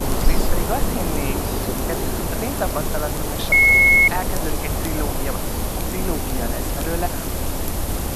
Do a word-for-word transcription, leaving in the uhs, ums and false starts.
Rész pedig azt hinnék, az én tapasztalatom is elkezdődik egy trilógia, trilógia lesz belőle,